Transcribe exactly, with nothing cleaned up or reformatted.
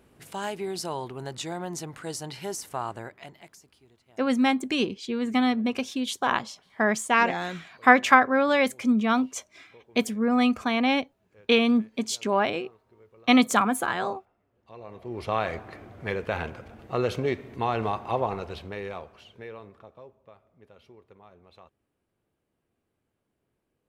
Five years old when the Germans imprisoned his father and executed him. It was meant to be. She was going to make a huge splash. Her Saturn, yeah. her chart ruler is conjunct its ruling planet in its joy and its domicile. Alanud uus aeg meile tähendab. Alles nüüd maailma avanedes meie jaoks. Meil on ka kaupa, mida suurde maailma saata.